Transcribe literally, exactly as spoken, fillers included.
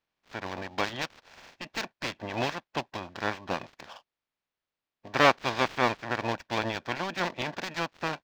квалифицированный боец и терпеть не может тупых гражданских. Драться за шанс вернуть планету людям им придется